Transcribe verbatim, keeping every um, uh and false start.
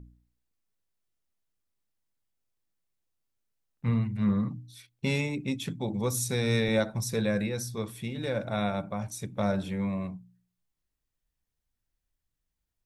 Uhum. E, e, tipo, você aconselharia a sua filha a participar de um.